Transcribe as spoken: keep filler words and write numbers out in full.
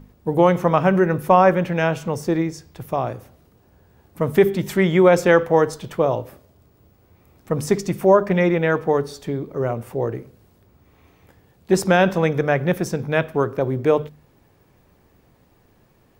We're going from one hundred five international cities to five, from fifty-three U S airports to twelve, from sixty-four Canadian airports to around forty. Dismantling the magnificent network that we built